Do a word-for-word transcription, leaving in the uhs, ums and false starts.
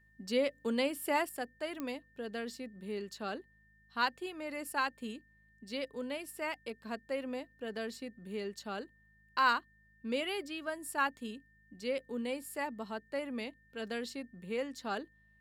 जे उन्नैस सए सत्तरि मे प्रदर्शित भेल छल, हाथी मेरे साथी जे उन्नैस सए एकहत्तरि मे प्रदर्शित भेल छल आ मेरे जीवन साथी जे उन्नैस सए बहत्तरि मे प्रदर्शित भेल छल।